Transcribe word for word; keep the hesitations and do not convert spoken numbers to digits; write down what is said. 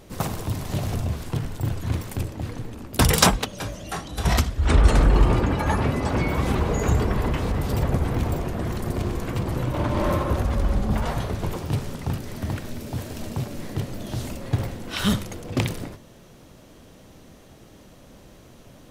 Huh.